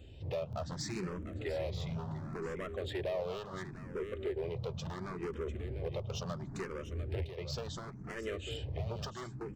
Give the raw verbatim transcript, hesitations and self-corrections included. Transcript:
asesino que ha sido más considerado héroe del Partido Comunista Chileno y otro, otras personas de izquierda. treinta y seis años, mucho tiempo,